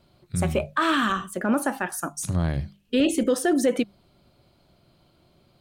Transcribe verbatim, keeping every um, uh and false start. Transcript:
Ça mmh. fait « Ah! » Ça commence à faire sens. Ouais. Et c'est pour ça que vous êtes